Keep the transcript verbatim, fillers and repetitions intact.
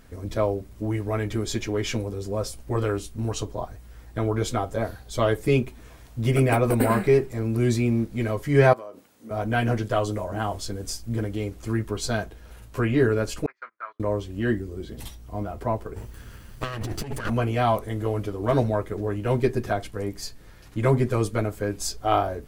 you know, until we run into a situation where there's less, where there's more supply, and we're just not there. So I think getting out of the market and losing, you know, if you have a, a nine hundred thousand dollar house and it's going to gain three percent per year, that's twenty-seven thousand dollars a year you're losing on that property. And to take that money out and go into the rental market where you don't get the tax breaks, you don't get those benefits, uh,